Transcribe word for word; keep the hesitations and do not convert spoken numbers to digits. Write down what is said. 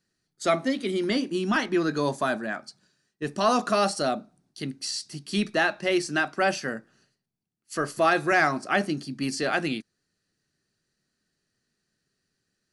So I'm thinking he may he might be able to go five rounds. If Paulo Costa can keep that pace and that pressure for five rounds, I think he beats it. I think he